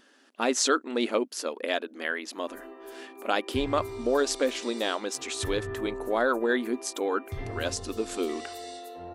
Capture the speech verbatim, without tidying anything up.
I certainly hope so, added Mary's mother. But I came up more especially now, Mister Swift, to inquire where you had stored the rest of the food.